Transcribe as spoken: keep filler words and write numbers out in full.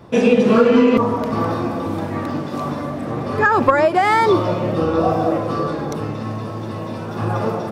Go, Braden!